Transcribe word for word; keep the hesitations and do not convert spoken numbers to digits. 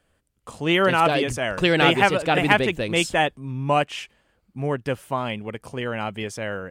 Clear and it's obvious got, error. Clear and they obvious. Have, it's got to be the big things. They have to make that much more defined what a clear and obvious error